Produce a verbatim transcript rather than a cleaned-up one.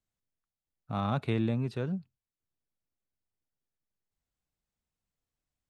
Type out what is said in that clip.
हाँ खेल लेंगे चल।